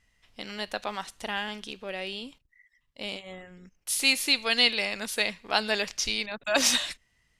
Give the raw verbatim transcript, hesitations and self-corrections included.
en una etapa más tranqui por ahí. Em, sí, sí, ponele, no sé, banda Los Chinos, todas esas.